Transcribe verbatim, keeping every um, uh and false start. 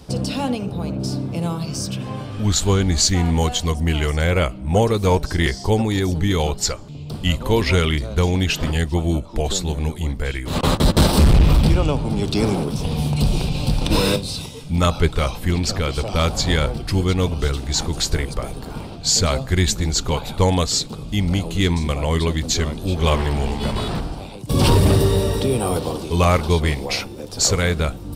Usvojeni sin moćnog milionera mora da otkrije komu je ubio oca i ko želi da uništi njegovu poslovnu imperiju. Napeta filmska adaptacija čuvenog belgijskog stripa sa Kristin Scott Thomas i Mikijem Manojlovićem u glavnim ulogama. Largo Winch, sreda,